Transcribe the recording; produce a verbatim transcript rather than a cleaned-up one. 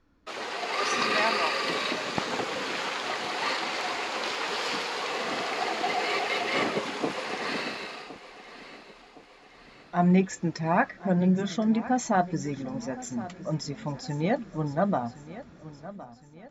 Am nächsten Tag können wir schon die Passatbesiegelung setzen und sie funktioniert wunderbar.